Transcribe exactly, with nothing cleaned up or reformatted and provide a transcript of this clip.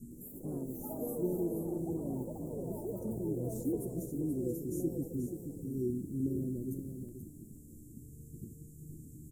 specifically a man that is